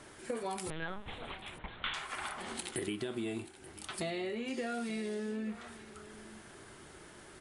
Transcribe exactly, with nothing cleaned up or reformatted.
Put one more now. Eddie W. Eddie W.